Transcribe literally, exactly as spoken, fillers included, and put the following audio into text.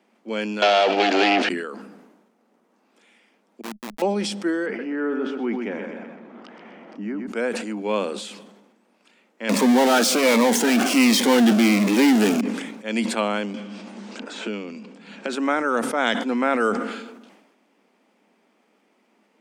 when uh, we leave here. Was the Holy Spirit here this weekend? You bet he was. And from what I say, I don't think he's going to be leaving anytime soon. As a matter of fact, no matter